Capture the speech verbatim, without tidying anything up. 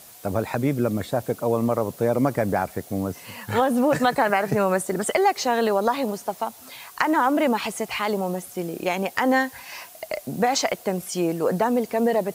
طب هالحبيب لما شافك اول مره بالطياره ما كان بيعرفك ممثل؟ مزبوط، ما كان بيعرفني ممثله. بس اقول لك شغله والله مصطفى، انا عمري ما حسيت حالي ممثله. يعني انا بعشق التمثيل وقدام الكاميرا